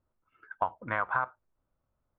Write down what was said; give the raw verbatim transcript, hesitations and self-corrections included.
ออกแนวภาพ